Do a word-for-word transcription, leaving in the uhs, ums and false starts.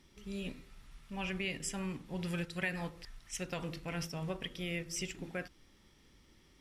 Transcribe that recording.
И може би съм удовлетворена от световното първенство, въпреки всичко, което